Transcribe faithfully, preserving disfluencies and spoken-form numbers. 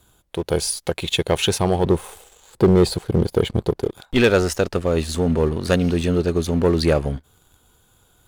tutaj z takich ciekawszych samochodów w tym miejscu, w którym jesteśmy, to tyle. Ile razy startowałeś w Złombolu, zanim dojdziemy do tego Złombolu z Jawą?